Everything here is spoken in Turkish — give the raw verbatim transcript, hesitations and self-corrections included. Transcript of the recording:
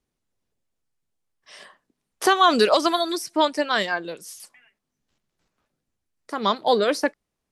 Tamamdır. O zaman onu spontane ayarlarız. Tamam olur.